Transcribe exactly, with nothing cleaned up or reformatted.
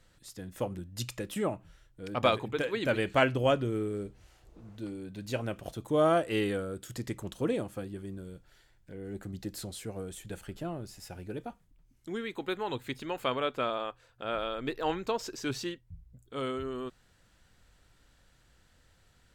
c'était une forme de dictature. Euh, ah bah complètement, oui. T'avais mais... pas le droit de, de, de dire n'importe quoi, et euh, tout était contrôlé. Enfin, il y avait une, euh, le comité de censure euh, sud-africain, ça, ça rigolait pas. Oui, oui, complètement. Donc effectivement, enfin voilà, t'as... Euh, mais en même temps, c'est, c'est aussi... Euh...